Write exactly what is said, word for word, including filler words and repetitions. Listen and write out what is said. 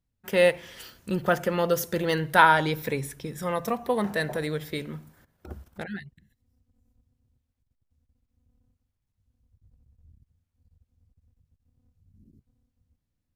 anche in qualche modo sperimentali e freschi. Sono troppo contenta di quel film. Veramente.